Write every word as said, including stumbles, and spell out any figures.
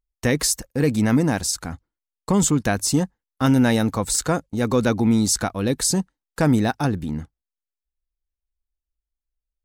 Tekst Regina Mynarska. Konsultacje Anna Jankowska, Jagoda Gumińska-Oleksy, Kamila Albin.